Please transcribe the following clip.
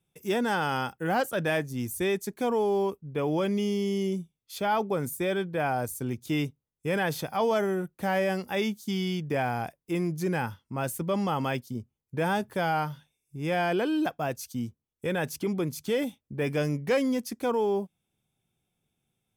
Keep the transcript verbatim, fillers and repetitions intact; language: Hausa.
yana ratsa daji sai ya ci karo da wani shagon sayar da silke. Yana sha'awar kayan aiki da injina masu ban mamaki, don haka ya lallaɓa ciki. Yana cikin bincike da gangan ya ci karo